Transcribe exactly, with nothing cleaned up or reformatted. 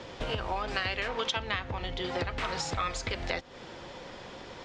all-nighter, which I'm not going to do that. I'm going to um, skip that.